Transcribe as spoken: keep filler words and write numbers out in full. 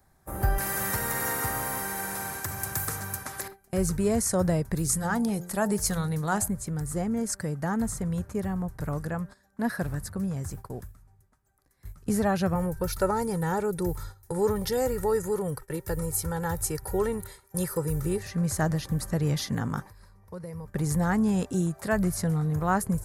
S B S odaje priznanje tradicionalnim vlasnicima zemlje s koje danas emitiramo program na hrvatskom jeziku. Izražavamo poštovanje narodu Vurundjeri Woi Wurrung, pripadnicima nacije Kulin, njihovim bivšim i sadašnjim starješinama. Odajemo priznanje i tradicionalnim vlasnicima